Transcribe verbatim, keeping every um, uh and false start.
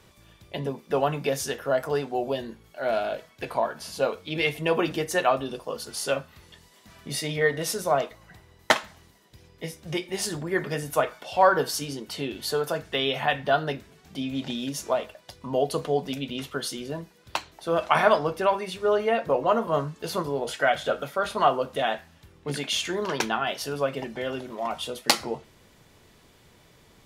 and the the one who guesses it correctly will win uh, the cards. So even if nobody gets it, I'll do the closest. So you see here, this is like, it's, this is weird because it's like part of season two. So it's like they had done the D V Ds, like multiple D V Ds per season. So I haven't looked at all these really yet, but one of them, this one's a little scratched up. The first one I looked at was extremely nice. It was like it had barely been watched, so it was pretty cool.